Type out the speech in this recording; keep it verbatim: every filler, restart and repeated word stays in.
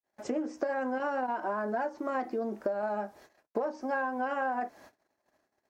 Silstanga anasmat yunka posnganga